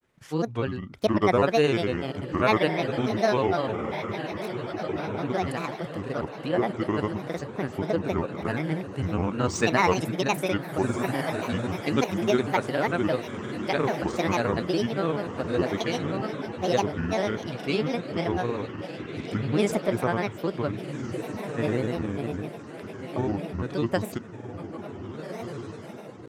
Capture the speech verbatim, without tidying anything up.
Fútbol, aparte de realmente no no sé nada, ni siquiera sé tengo entendido que en Barcelona, pero claro, Barcelona rapidito, cuando era pequeño, era increíble, pero muy desactualizado en el fútbol. ¿Tú estás